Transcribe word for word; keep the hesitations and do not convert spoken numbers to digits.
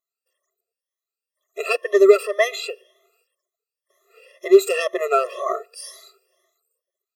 It happened in the Reformation. It needs to happen in our hearts.